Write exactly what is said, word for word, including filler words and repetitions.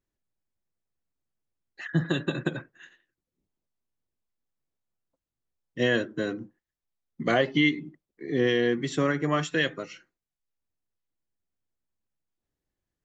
Evet, evet. Belki e, bir sonraki maçta yapar.